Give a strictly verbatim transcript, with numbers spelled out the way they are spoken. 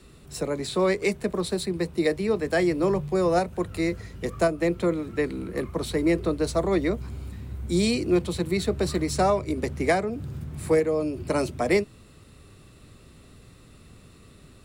Se realizó este proceso investigativo, detalles no los puedo dar porque están dentro del, del el procedimiento en desarrollo, y nuestros servicios especializados investigaron, fueron transparentes.